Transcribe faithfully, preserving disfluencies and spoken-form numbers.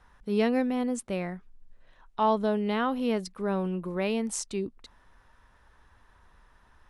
The younger man is there, although now he has grown gray and stooped.